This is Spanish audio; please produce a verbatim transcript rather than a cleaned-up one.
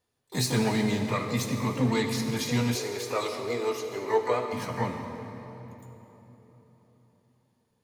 Este movimiento artístico tuvo expresiones en Estados Unidos, Europa y Japón.